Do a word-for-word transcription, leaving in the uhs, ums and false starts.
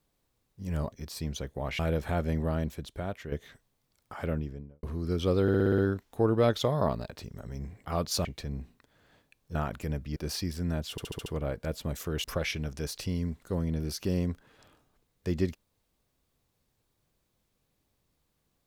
You know, it seems like Washington, of having Ryan Fitzpatrick, I don't even know who those other quarterbacks are on that team. I mean, outside Washington, not going to be this season. That's what I. That's my first impression of this team going into this game. They did